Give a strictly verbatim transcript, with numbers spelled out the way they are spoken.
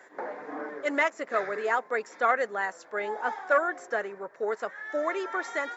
In Mexico, where the outbreak started last spring, a third study reports a forty percent